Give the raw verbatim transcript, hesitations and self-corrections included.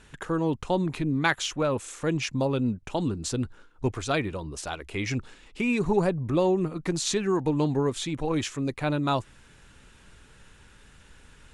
Colonel Tomkin Maxwell French Mullen Tomlinson, who presided on the sad occasion, he who had blown a considerable number of sepoys from the cannon mouth